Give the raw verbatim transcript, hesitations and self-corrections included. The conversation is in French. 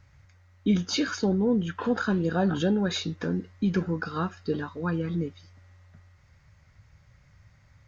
Il tire son nom du contre-amiral John Washington, hydrographe de la Royal Navy.